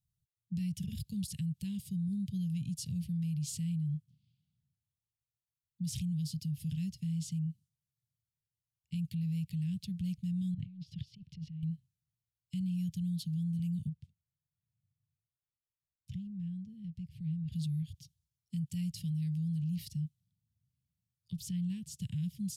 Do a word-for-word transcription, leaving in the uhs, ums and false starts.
Bij terugkomst aan tafel mompelden we iets over medicijnen. Misschien was het een vooruitwijzing. Enkele weken later bleek mijn man ernstig ziek te zijn en hielden onze wandelingen op. Drie maanden heb ik voor hem gezorgd, een tijd van herwonnen liefde. Op zijn laatste avond